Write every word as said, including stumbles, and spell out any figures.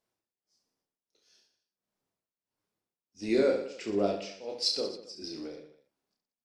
The urge to write short stories is rare.